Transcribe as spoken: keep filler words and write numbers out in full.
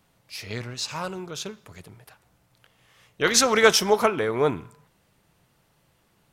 죄를 사하는 것을 보게 됩니다. 여기서 우리가 주목할 내용은